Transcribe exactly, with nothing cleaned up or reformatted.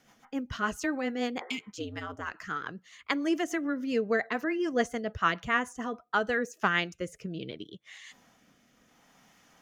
imposter women at gmail dot com and leave us a review wherever you listen to podcasts to help others find this community.